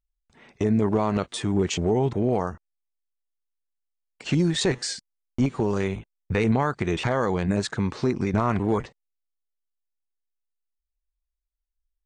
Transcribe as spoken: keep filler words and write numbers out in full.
In the run-up to which World War Q six, equally, they marketed heroin as completely non-good.